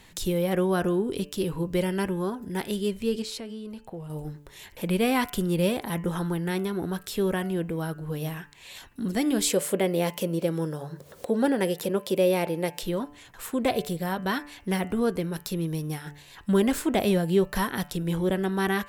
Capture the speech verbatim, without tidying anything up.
Kĩoya rũa rũu ĩkĩhũmbĩra naruo na ĩgĩthiĩ gĩcagi-inĩ kwao. Hĩndĩ ĩrĩa yakinyire, andũ hamwe na nyamũ makĩũra nĩ ũndũ wa guoya. Mũthenya ũcio bunda nĩ yakenire mũno. Kumana na gĩkeno kĩrĩa yarĩ nakĩo, bunda ĩkĩgamba na andũ othe makĩmĩmenya. Mwene bunda ĩyo agĩũka akĩmĩhũra na mara